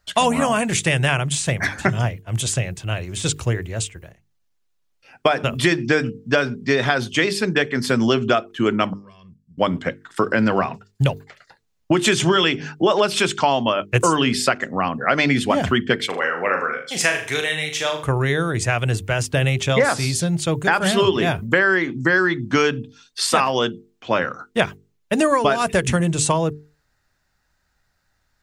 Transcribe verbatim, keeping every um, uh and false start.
Oh, you know, I understand that. I'm just saying tonight. I'm just saying tonight. He was just cleared yesterday. But so. did the, the, did, has Jason Dickinson lived up to a number one pick for in the round? No. Which is really, let, let's just call him an early second rounder. I mean, he's what, yeah. three picks away or whatever it is. He's had a good N H L career. He's having his best N H L yes. season. So good Absolutely. for him. Yeah. Very, very good, solid yeah. player. Yeah. And there were a but, lot that turned into solid